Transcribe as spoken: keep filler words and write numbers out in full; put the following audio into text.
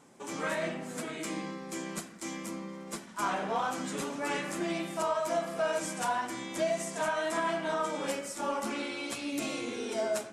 Break free. I want to break free for the first time. This time I know it's for real.